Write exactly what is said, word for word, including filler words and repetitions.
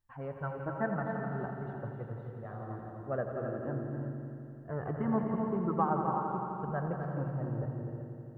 حياتنا وذكرنا شيء هلا بيشبه هذا الشيء يعني الولد ولا الام، قد ايه مرتبطين ببعض، كيف بدنا نكسر هال